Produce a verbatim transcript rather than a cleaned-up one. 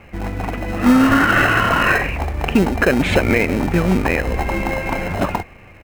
Quin cansament, Déu meu.